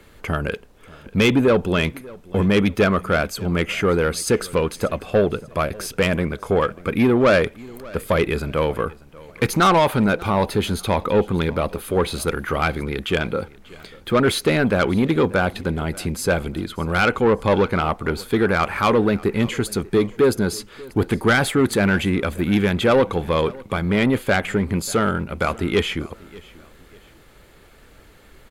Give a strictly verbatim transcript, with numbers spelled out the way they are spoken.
turn it. Maybe they'll blink, or maybe Democrats will make sure there are six votes to uphold it by expanding the court. But either way, the fight isn't over. It's not often that politicians talk openly about the forces that are driving the agenda. To understand that, we need to go back to the nineteen seventies, when radical Republican operatives figured out how to link the interests of big business with the grassroots energy of the evangelical vote by manufacturing concern about the issue.